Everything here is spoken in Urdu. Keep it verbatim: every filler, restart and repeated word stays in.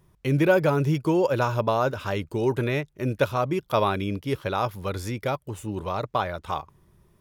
اندرا گاندھی کو الٰہ آباد ہائی کورٹ نے انتخابی قوانین کی خلاف ورزی کا قصوروار پایا تھا۔